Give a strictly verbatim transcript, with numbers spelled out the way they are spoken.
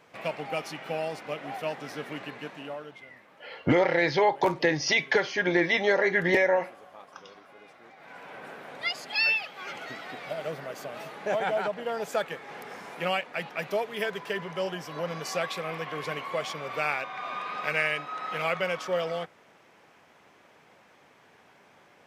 A couple gutsy calls, but we felt as if we could get the yardage in. Le réseau compte ainsi que sur les lignes régulières. Ah, those are my sons. All right, guys, I'll be there in a second. You know, I, I, I thought we had the capabilities of winning the section. I don't think there was any question with that. And then, you know, I've been at Troy a long